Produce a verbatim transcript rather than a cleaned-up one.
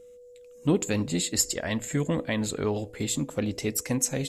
Notwendig ist die Einführung eines europäischen Qualitätskennzeichens